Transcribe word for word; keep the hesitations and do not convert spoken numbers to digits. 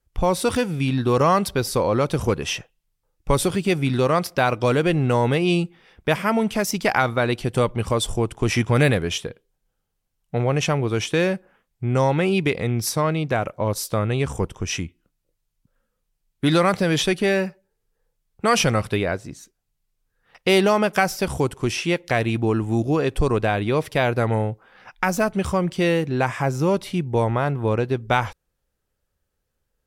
پاسخ ویل دورانت به سوالات خودشه. پاسخی که ویل دورانت در قالب نامه‌ای به همون کسی که اول کتاب میخواست خودکشی کنه نوشته. عنوانش هم گذاشته نامه‌ای به انسانی در آستانه خودکشی. ویل دورانت نوشته که ناشناخته عزیز، اعلام قصد خودکشی قریب الوقوع تو رو دریافت کردم و ازت میخوام که لحظاتی با من وارد بحث